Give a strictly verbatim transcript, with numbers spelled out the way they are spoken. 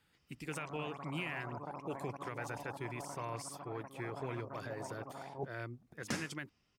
Itt igazából milyen okokra vezethető vissza az, hogy hol jobb a helyzet? Ez menedzsment